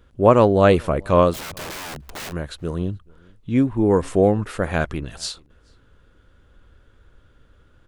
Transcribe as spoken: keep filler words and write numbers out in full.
What a life I caused, Maximilian, you who are formed for happiness.